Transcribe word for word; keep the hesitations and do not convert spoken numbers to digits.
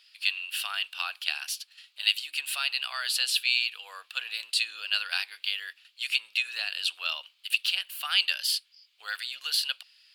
you can find podcasts. And if you can find an R S S feed or put it into another aggregator, you can do that as well. If you can't find us wherever you listen to podcasts,